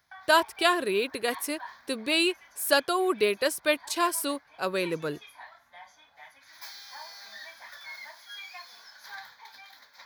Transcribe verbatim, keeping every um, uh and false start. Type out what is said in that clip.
تَتھ کیٛاہ ریٹ گژھِ تہٕ بیٚیہِ سَتووُہ ڈیٹَس پٮ۪ٹھ چھا سُہ اویلیبل۔